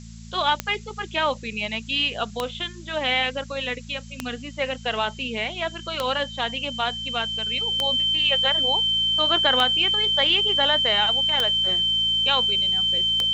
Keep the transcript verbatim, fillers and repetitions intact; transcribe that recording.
तो आपका इसके ऊपर क्या ओपिनियन है कि अबॉर्शन जो है अगर कोई लड़की अपनी मर्जी से अगर करवाती है या फिर कोई औरत, शादी के बाद की बात कर रही हूँ, वो भी अगर हो तो अगर करवाती है तो ये सही है कि गलत है? आपको क्या लगता है, क्या ओपिनियन है आपका इस पे?